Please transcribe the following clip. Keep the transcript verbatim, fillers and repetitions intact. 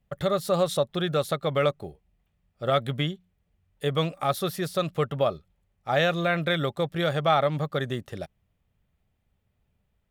ଅଠରଶହ ସତୁରି ଦଶକ ବେଳକୁ, ରଗ୍‌ବୀ ଏବଂ ଆସୋସିଏସନ୍ ଫୁଟବଲ ଆୟାର୍ଲ‍୍ୟାଣ୍ଡରେ ଲୋକପ୍ରିୟ ହେବା ଆରମ୍ଭ କରିଦେଇଥିଲା ।